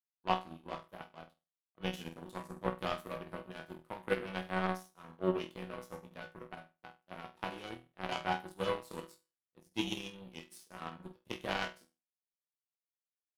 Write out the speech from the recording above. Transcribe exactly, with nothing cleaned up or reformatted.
lucky like that. Like I mentioned a couple times on the podcast, but I've been helping out with concrete around the house. Um, all weekend I was helping Dad put a back, back, uh, patio at our back as well. So it's it's digging, it's um, with the pickaxe,